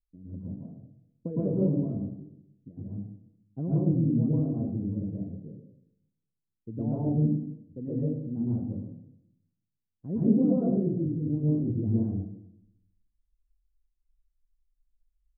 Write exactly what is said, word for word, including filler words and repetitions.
But it doesn't work. Yeah. I've only seen one of my teams win a championship. The Dolphins, the Knicks, not so. I think one of the interesting ones is the Giants.